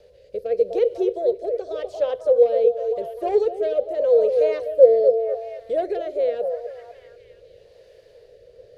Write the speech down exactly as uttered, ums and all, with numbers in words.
If I could get people to put the hot shots away and fill the crowd pen only half full, you're going to have